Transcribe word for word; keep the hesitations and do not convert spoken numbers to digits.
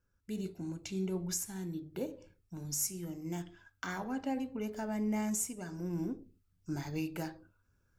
biri ku mutindo ogusaanidde mu nsi yonna awatali kuleka bannansi bamu mabega.